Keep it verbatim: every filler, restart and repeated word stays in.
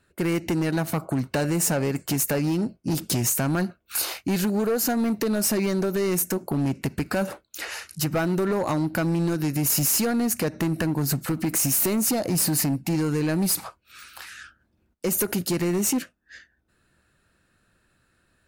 cree tener la facultad de saber qué está bien y qué está mal, y rigurosamente no sabiendo de esto comete pecado, llevándolo a un camino de decisiones que atentan con su propia existencia y su sentido de la misma. ¿Esto qué quiere decir?